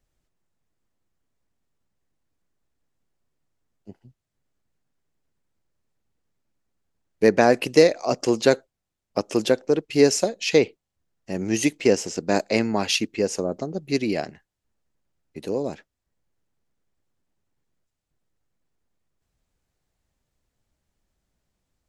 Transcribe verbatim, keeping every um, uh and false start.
Hı hı. Ve belki de atılacak atılacakları piyasa şey, e, müzik piyasası, ben en vahşi piyasalardan da biri yani. Bir de o var.